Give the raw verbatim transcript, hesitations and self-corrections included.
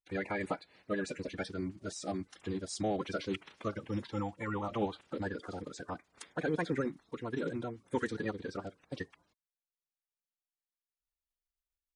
be okay. In fact, radioreceptor is actually better than this um, Geneva Small, which is actually plugged up to an external aerial outdoors, but maybe that's because I haven't got it set right. Okay, well thanks for enjoying watching my video, and um, feel free to look at the other videos that I have. Thank you.